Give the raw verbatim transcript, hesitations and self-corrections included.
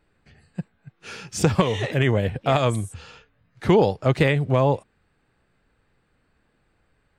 So anyway, yes. um, cool. Okay. Well,